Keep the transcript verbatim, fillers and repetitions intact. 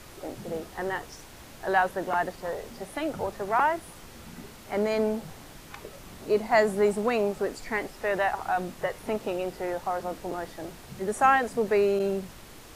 density, and that allows the glider to, to sink or to rise. And then it has these wings which transfer that, um, that sinking into horizontal motion. The science will be